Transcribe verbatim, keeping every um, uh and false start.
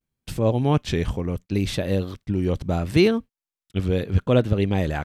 פלטפורמות שיכולות להישאר תלויות באוויר, ו- וכל הדברים האלה.